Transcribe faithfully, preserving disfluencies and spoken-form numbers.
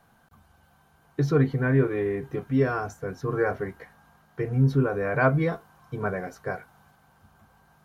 Es originario de Etiopía hasta el sur de África, península de Arabia y Madagascar.